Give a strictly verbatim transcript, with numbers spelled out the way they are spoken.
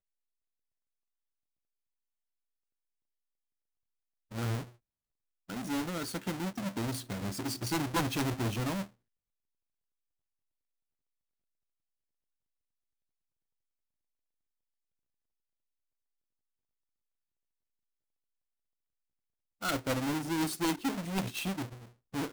Uhum. Mas é, não, isso aqui é muito intenso, cara. Você, você não curte R P G, não? Ah, cara, mas isso daí que é divertido.